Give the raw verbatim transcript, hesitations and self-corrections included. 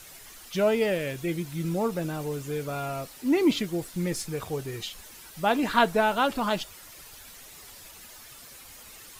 جای دیوید گیلمور بنوازه و نمیشه گفت مثل خودش، ولی حداقل تا هشت